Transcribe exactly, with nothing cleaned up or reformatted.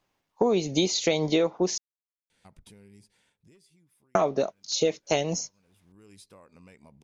Who is this stranger who's opportunities? This Hugh Freeze of the chieftains? Is really starting to make my